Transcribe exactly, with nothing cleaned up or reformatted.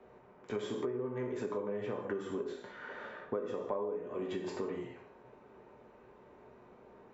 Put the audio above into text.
Your superhero name is a combination of those words. What is your power and origin story?